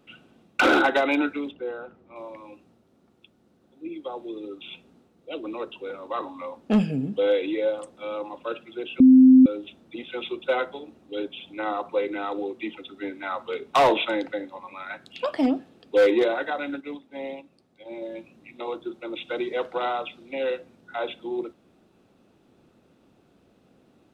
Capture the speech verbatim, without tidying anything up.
I got introduced there. Um, I believe I was, that was North twelve, I don't know. Mm-hmm. But yeah, uh, my first position was defensive tackle, which now I play now, well, defensive end now, but all the same things on the line. Okay. But yeah, I got introduced in, and you know, it's just been a steady uprise from there, high school to